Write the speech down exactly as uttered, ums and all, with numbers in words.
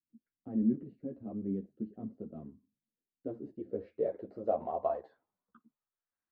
Eine Möglichkeit haben wir jetzt durch Amsterdam. Das ist die verstärkte Zusammenarbeit.